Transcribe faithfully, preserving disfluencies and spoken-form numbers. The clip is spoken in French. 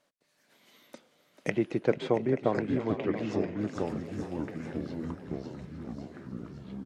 Elle était absorbée par le livre qu'elle lisait.